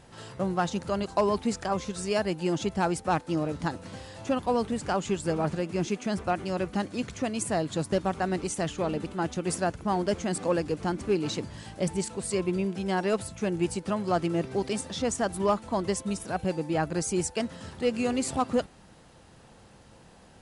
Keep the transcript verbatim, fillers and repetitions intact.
რომ ვაშინგტონი ყოველთვის კავშირზეა რეგიონში თავის პარტნიორებთან. ჩვენ ყოველთვის კავშირზე ვართ რეგიონში ჩვენს პარტნიორებთან, იქ ჩვენი საელჩოს დეპარტამენტის საშუალებით, მათ შორის რა თქმა უნდა ჩვენს კოლეგებთან თბილისში. ეს დისკუსიები მიმდინარეობს, ჩვენ ვიცით, რომ ვლადიმერ პუტინს შესაძლოა ჰქონდეს მისწრაფებები აგრესიისკენ რეგიონის სხვა ქვეყნ